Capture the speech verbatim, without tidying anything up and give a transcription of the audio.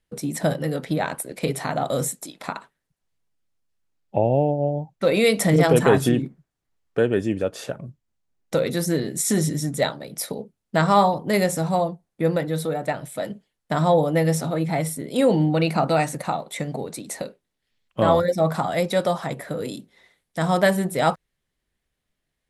机测那个 P R 值可以差到二十几趴。哦，对，因为城乡因为北北基差距，北北基比较强。对，就是事实是这样，没错。然后那个时候原本就说要这样分，然后我那个时候一开始，因为我们模拟考都还是考全国机测，然后我嗯，那时候考，哎，就都还可以。然后但是只要